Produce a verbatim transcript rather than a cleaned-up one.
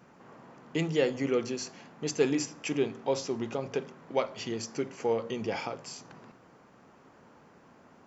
in their eulogies Mister Lee's children also recounted what he has stood for in their hearts.